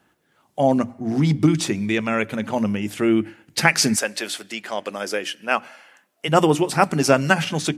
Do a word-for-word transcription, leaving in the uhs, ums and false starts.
on rebooting the American economy through tax incentives for decarbonization. Now, in other words, what's happened is our national security